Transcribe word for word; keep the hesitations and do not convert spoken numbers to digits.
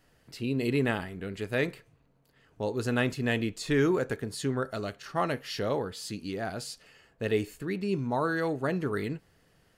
nineteen eighty-nine, don't you think? Well, it was in nineteen ninety-two at the Consumer Electronics Show, or C E S, that a three D Mario rendering